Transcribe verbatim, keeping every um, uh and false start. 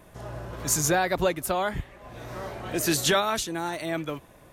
This is Zach, I play guitar. This is Josh, and I am the